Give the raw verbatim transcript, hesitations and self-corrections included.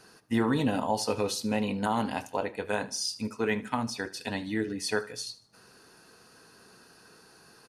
The arena also hosts many non-athletic events, including concerts and a yearly circus.